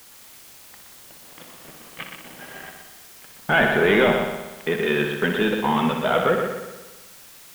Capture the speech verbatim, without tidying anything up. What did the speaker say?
Alright, so there you go. It is printed on the fabric.